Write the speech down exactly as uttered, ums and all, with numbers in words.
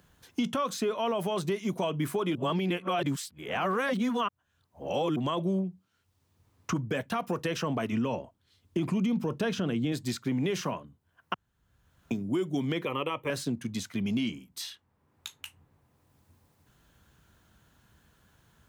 He talks say all of us they equal before the women all magu to better protection by the law, including protection against discrimination. We go make another person to discriminate.